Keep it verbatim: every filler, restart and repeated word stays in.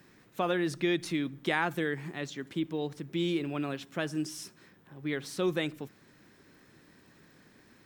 Father, it is good to gather as your people, to be in one another's presence. Uh, we are so thankful.